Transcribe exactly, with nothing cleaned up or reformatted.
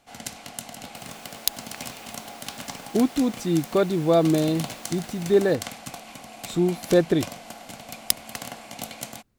Utu ti Côte d'Ivoire me iti délai sous feutre.